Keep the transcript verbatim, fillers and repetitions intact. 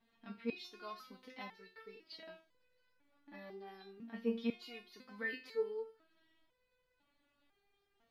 and preach the gospel to every creature. And um, I think YouTube's a great tool